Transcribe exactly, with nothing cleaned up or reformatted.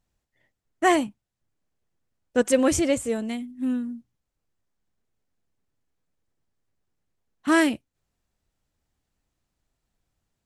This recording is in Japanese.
はい。どっちも美味しいですよね。うん。はい。